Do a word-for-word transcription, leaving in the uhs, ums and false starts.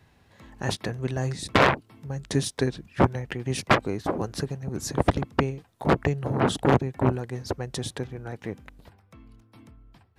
Aston Villa is two. Manchester United is two, guys. Once again I will say Felipe Coutinho scored a goal against Manchester United.